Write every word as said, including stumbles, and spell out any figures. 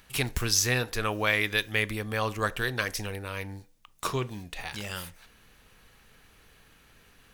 can present in a way that maybe a male director in nineteen ninety-nine couldn't have. Yeah.